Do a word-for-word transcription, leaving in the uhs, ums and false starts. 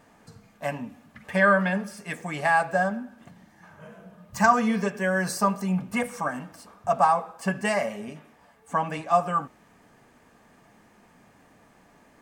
and pyramids, if we had them, tell you that there is something different about today from the other